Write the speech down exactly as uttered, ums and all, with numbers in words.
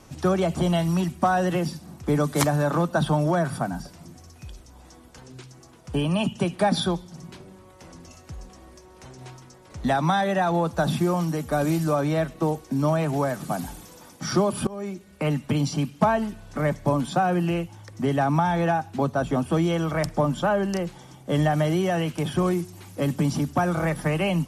Historias tienen mil padres, pero que las derrotas son huérfanas. En este caso, la magra votación de Cabildo Abierto no es huérfana. Yo soy el principal responsable de la magra votación. Soy el responsable en la medida de que soy el principal referente